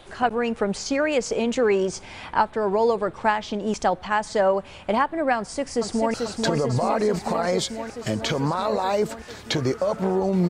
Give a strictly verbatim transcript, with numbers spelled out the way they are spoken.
Recovering from serious injuries after a rollover crash in East El Paso. It happened around six this morning. To the body of Christ and to my life, to the upper room